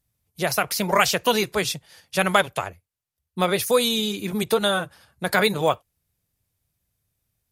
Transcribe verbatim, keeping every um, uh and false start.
Já sabe que se emborracha todo e depois já não vai votar. Uma vez foi e vomitou na, na cabine de voto.